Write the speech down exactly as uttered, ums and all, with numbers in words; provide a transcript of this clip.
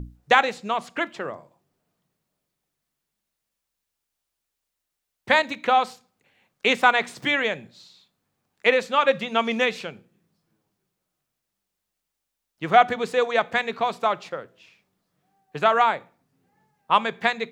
That is not scriptural. Pentecost is an experience. It is not a denomination. You've heard people say we are a Pentecostal church. Is that right? I'm a Pentecostal